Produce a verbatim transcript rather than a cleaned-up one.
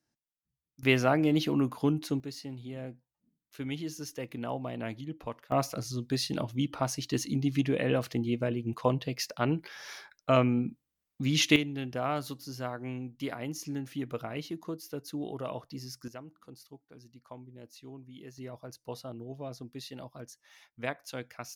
Wir sagen ja nicht ohne Grund so 'n bisschen hier für mich ist es der Genau mein Agil-Podcast, also so 'n bisschen auch, wie passe ich das individuell auf den jeweiligen Kontext an? Ähm, wie stehen denn da sozusagen die einzelnen vier Bereiche kurz dazu oder auch dieses Gesamtkonstrukt, also die Kombination, wie ihr sie auch als Bossa Nova so 'n bisschen auch als Werkzeugkasten